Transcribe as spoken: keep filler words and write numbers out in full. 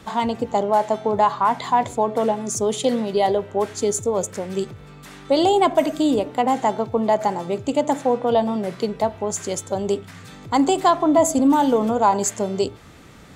వివాహానికి తర్వాత కూడా హాట్ హాట్ ఫోటోలను సోషల్ మీడియాలో పోస్ట్ చేస్తూ వస్తుంది. పెళ్ళైనప్పటికీ ఎక్కడా తగ్గకుండా తన వ్యక్తిగత ఫోటోలను నెట్టింట పోస్ట్ చేస్తోంది. అంతేకాకుండా సినిమాల్లోనూ రాణిస్తుంది.